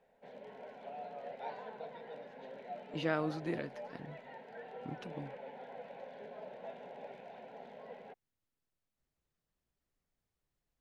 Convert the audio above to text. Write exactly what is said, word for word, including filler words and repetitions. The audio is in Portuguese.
Já uso direto, cara. Muito bom.